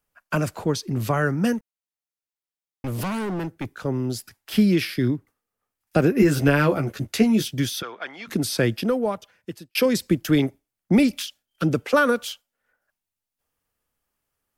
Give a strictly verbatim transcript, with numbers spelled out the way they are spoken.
And of course, environment, environment becomes the key issue that it is now and continues to do so. And you can say, do you know what? It's a choice between meat and the planet